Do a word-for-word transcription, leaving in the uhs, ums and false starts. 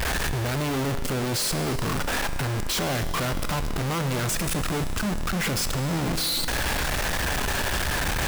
Many looked very sober, and Jack grabbed up the money as if it were too precious to lose.